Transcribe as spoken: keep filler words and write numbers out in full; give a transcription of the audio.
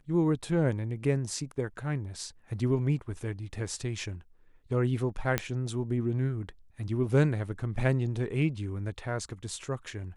You will return and again seek their kindness, and you will meet with their detestation. Your evil passions will be renewed, and you will then have a companion to aid you in the task of destruction.